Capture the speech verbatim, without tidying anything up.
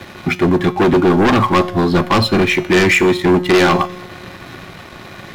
чтобы такой договор охватывал запасы расщепляющегося материала.